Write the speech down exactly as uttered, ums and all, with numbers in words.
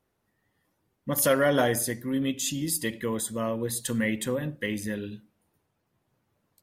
Mozzarella is a creamy cheese that goes well with tomato and basil.